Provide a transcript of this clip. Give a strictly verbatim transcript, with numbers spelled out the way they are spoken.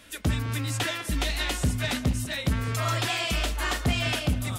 You pimp when your steps and your ass is fat and say, oh yeah, papi.